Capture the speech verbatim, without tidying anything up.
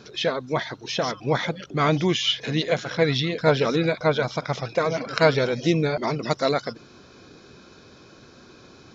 شعب موحد وشعب موحد ما عندوش هذه آفة خارجية خارجة علينا، خارجة على الثقافة نتاعنا، خارجة على ديننا، ما عندهم حتى علاقة.